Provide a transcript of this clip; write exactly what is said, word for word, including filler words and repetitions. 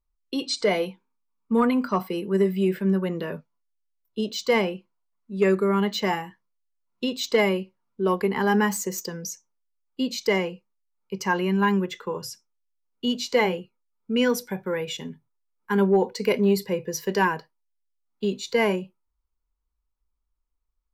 Each day, morning coffee with a view from the window. Each day, yoga on a chair. Each day, login L M S systems. Each day, Italian language course. Each day, meals preparation, and a walk to get newspapers for Dad. Each day,